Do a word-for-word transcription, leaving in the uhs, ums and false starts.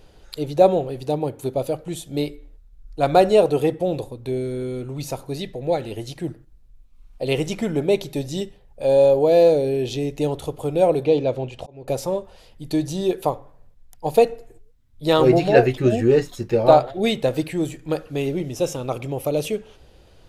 Évidemment, évidemment, il ne pouvait pas faire plus. Mais la manière de répondre de Louis Sarkozy, pour moi, elle est ridicule. Elle est ridicule. Le mec, il te dit, euh, ouais, euh, j'ai été entrepreneur. Le gars, il a vendu trois mocassins. Il te dit, enfin, en fait, il y a un Ouais, il dit qu'il a moment vécu aux où, U S, t'as, et cetera. oui, tu as vécu aux... Mais, mais oui, mais ça, c'est un argument fallacieux.